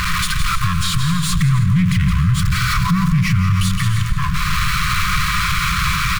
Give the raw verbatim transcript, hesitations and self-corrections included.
of small-scale retailers, coffee shops,